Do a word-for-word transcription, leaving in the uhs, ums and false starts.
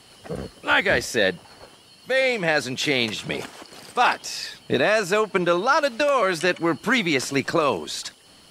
Like I said, fame hasn't changed me. But it has opened a lot of doors that were previously closed.